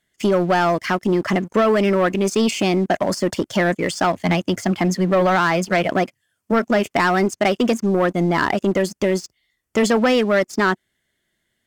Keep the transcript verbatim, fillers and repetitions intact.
feel well? How can you kind of grow in an organization, but also take care of yourself? And I think sometimes we roll our eyes, right, at like work-life balance, but I think it's more than that. I think there's there's there's a way where it's not